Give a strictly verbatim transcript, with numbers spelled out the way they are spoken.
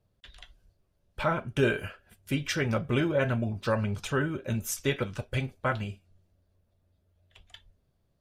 Part deux, featuring a blue animal drumming through instead of the pink bunny.